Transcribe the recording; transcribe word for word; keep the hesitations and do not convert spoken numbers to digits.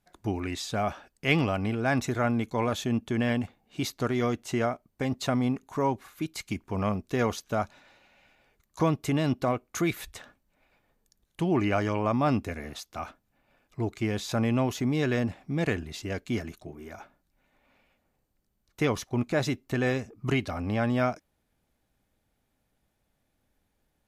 Blackpoolissa Englannin länsirannikolla syntyneen historioitsija Benjamin Grove Fitzgibbonon teosta Continental Drift, tuuliajolla mantereesta, lukiessani nousi mieleen merellisiä kielikuvia. Teos kun käsittelee Britannian ja